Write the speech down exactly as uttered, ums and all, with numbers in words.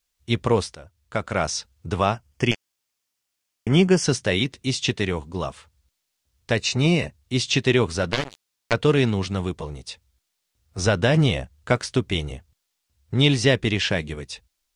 И просто, как раз, два, три. Книга состоит из четырех глав. Точнее, из четырех заданий, которые нужно выполнить. Задания, как ступени. Нельзя перешагивать.